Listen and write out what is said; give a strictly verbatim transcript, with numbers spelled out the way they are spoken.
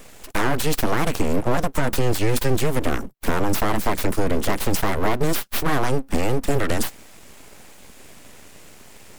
Allergies to lidocaine or the proteins used in Juvederm. Common side effects include injection site redness, swelling, pain, tenderness.